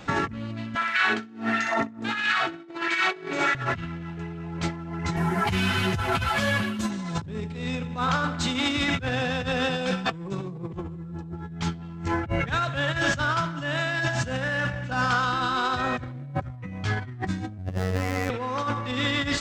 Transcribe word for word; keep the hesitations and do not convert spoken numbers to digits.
ፍቅር ባንቺ በኩል ያበዛል ለዘብታ